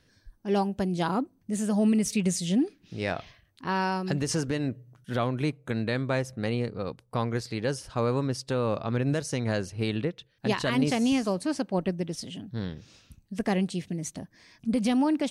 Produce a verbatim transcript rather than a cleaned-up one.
along Punjab. This is a Home Ministry decision. Yeah. Um, and this has been roundly condemned by many uh, Congress leaders. However, Mister Amarinder Singh has hailed it. And yeah, Channi's... and Channi has also supported the decision. Hmm. The current Chief Minister. The Jammu and